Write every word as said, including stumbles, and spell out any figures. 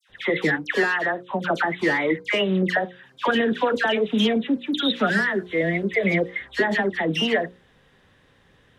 que sean claras, con capacidades técnicas, con el fortalecimiento institucional que deben tener las alcaldías